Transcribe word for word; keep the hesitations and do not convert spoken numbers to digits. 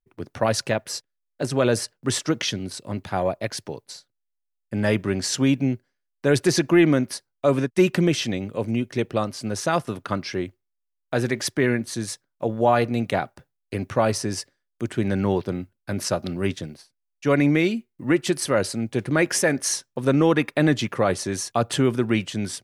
with price caps, as well as restrictions on power exports. In neighbouring Sweden, there is disagreement over the decommissioning of nuclear plants in the south of the country, as it experiences a widening gap in prices between the northern and southern regions. Joining me, Richard Sverrisson, to, to make sense of the Nordic energy crisis are two of the region's